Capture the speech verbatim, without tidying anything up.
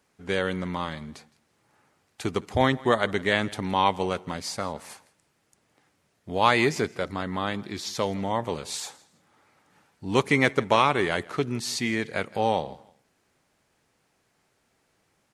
there in the mind, to the point where I began to marvel at myself. Why is it that my mind is so marvelous? Looking at the body, I couldn't see it at all.